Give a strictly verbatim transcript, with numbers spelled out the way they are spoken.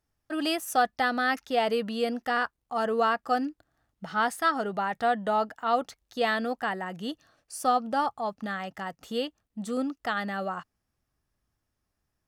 उनीहरूले सट्टामा क्यारिबियनका अरवाकन भाषाहरूबाट डगआउट क्यानोका लागि शब्द अपनाएका थिए जुन कानावा।